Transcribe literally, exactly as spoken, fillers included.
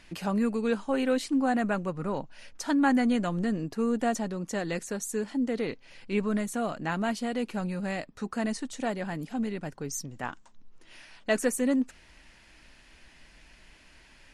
경유국을 허위로 신고하는 방법으로 천만 원이 넘는 도요타 자동차 렉서스 한 대를 일본에서 남아시아를 경유해 북한에 수출하려 한 혐의를 받고 있습니다. 렉서스는